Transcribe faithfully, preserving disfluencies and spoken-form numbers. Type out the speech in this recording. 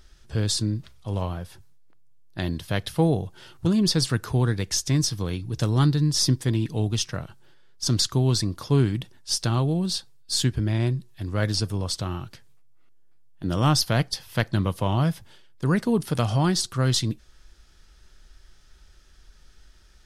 person alive. And fact four, Williams has recorded extensively with the London Symphony Orchestra. Some scores include Star Wars, Superman and Raiders of the Lost Ark. And the last fact, fact number five, the record for the highest grossing